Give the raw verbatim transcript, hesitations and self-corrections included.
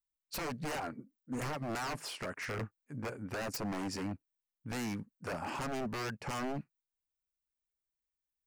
So yeah, you have mouth structure. Th- that's amazing. The the hummingbird tongue.